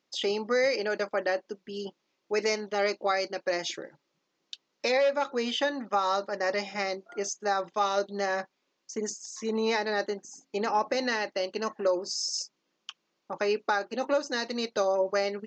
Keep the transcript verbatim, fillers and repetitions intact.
chamber in order for that to be within the required na pressure. Air evacuation valve, on the other hand, is the valve na sini, ano natin, ino-open natin, kino-close. Okay, pag kino-close natin ito, when we